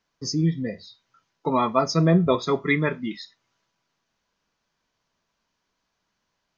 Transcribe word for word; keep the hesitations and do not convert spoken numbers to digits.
senzills més, com a avançament del seu primer disc.